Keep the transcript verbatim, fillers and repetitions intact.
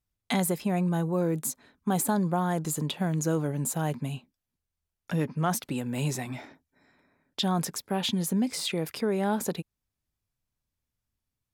As if hearing my words, my son writhes and turns over inside me. It must be amazing. John's expression is a mixture of curiosity